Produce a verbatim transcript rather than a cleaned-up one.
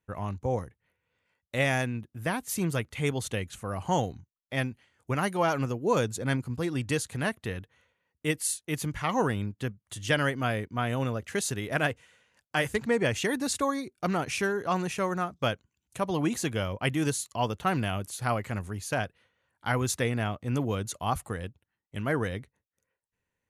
on board. And that seems like table stakes for a home. And when I go out into the woods and I'm completely disconnected, it's it's empowering to to generate my my own electricity. And I I think maybe I shared this story, I'm not sure on the show or not, but a couple of weeks ago, I do this all the time now, it's how I kind of reset. I was staying out in the woods, off-grid, in my rig,